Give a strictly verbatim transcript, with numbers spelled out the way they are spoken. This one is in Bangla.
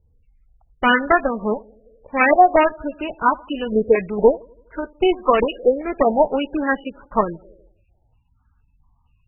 পান্ডাদহ খয়রাগড় থেকে আট কিলোমিটার দূরে ছত্তিশগড়ের অন্যতম ঐতিহাসিক স্থল।